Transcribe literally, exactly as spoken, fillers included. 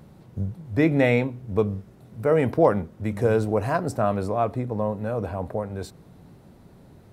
Big name, but very important, because what happens, Tom, is a lot of people don't know how important this